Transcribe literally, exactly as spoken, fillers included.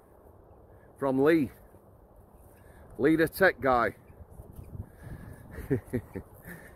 from Lee. Lee the tech guy.